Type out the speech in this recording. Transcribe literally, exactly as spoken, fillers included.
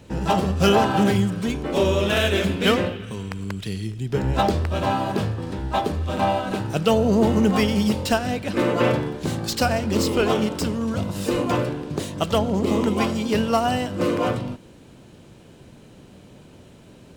Oh, leave me. Oh, let him be. Oh, teddy bear. I don't want to be a tiger, 'cause tigers play too rough. I don't want to be a lion,